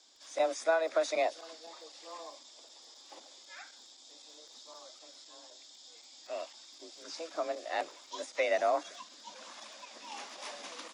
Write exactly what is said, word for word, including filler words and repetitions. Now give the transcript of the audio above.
See, I'm slowly pushing it. Oh, did she comment at the speed at all?